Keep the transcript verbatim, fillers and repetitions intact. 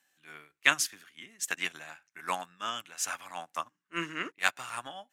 le quinze février, c'est-à-dire la- le lendemain de la Saint-Valentin. Mhm. Et apparemment,